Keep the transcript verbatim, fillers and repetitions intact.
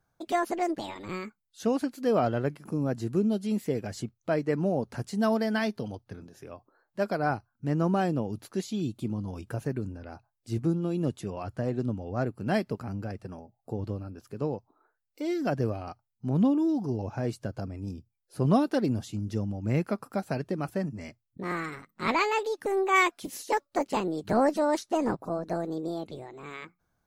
影響するんだよな。小説では荒木くんは自分の人生が失敗でもう立ち直れないと思ってるんですよ。だから目の前の美しい生き物を生かせるんなら自分の命を与えるのも悪くないと考えての行動なんですけど、映画ではモノローグを排したためにそのあたりの心情も明確化されてませんね。まあ、荒木くんがキスショットちゃんに同情しての行動に見えるよな。